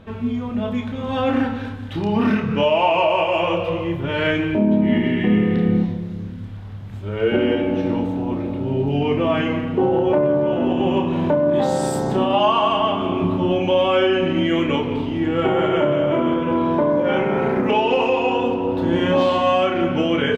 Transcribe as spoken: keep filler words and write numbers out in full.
Io navigar turbati venti, veggio fortuna intorno e stanco ma il mio nocchier è rotte arbore